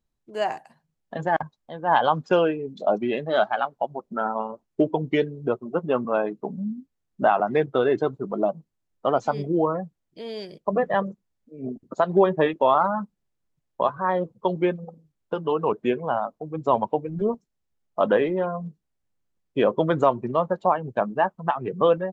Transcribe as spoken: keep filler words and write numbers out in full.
Dạ. Em ra em ra Hạ Long chơi bởi vì em thấy ở Hạ Long có một ờ, khu công viên được rất nhiều người cũng bảo là nên tới để chơi thử một lần, đó là Sun Ừ. World ấy. Ừ. Không biết em, ừ, Sun World em thấy có có hai công viên tương đối nổi tiếng là công viên rồng và công viên nước. Ở đấy ờ, kiểu công viên rồng thì nó sẽ cho anh một cảm giác nó mạo hiểm hơn đấy,